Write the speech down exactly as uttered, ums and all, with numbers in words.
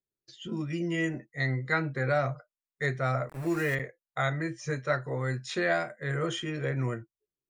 zu ginen enkantera eta gure ametsetako etxea erosi genuen.